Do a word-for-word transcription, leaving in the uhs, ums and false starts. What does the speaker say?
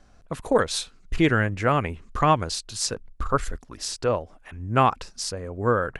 Of course, Peter and Johnny promised to sit perfectly still and not say a word.